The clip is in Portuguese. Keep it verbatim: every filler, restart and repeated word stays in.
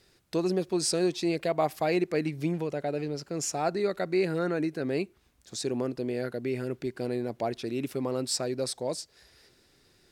todas as minhas posições eu tinha que abafar ele para ele vir voltar cada vez mais cansado e eu acabei errando ali também. Sou ser humano também, eu acabei errando, pecando ali na parte ali. Ele foi malandro, saiu das costas.